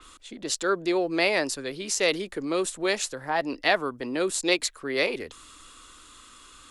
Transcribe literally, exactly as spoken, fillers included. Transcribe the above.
She disturbed the old man so that he said he could most wish there hadn't ever been no snakes created.